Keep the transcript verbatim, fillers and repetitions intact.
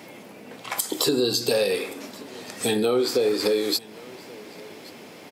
To this day, in those days, they used